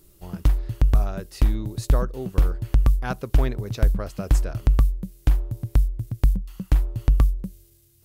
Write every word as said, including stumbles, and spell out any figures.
want uh, to start over at the point at which I press that step.